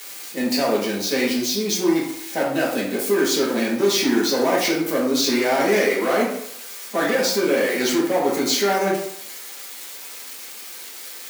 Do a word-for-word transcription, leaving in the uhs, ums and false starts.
intelligence agencies, we have nothing to fear, certainly in this year's election, from the C I A, right? Our guest today is Republican strategist